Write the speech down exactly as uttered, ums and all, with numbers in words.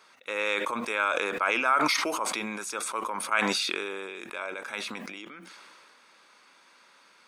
äh, kommt der äh, Beilagenspruch, auf den das ist ja vollkommen fein, ich, äh, da, da kann ich mit leben.